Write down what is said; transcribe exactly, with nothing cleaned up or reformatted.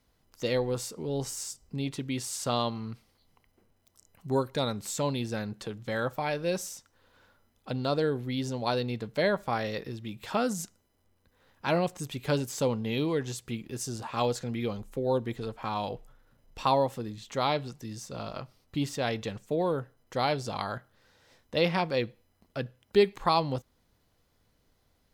there was will need to be some work done on Sony's end to verify this. Another reason why they need to verify it is because, I don't know if it's because it's so new or just be, this is how it's going to be going forward because of how powerful these drives, these uh, P C I Gen four drives are. They have a, a big problem with